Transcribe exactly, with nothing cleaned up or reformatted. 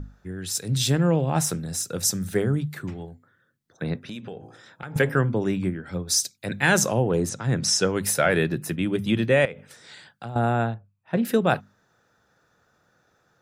and general awesomeness of some very cool plant people. I'm Vikram Baliga, your host, and as always, I am so excited to be with you today. Uh, how do you feel about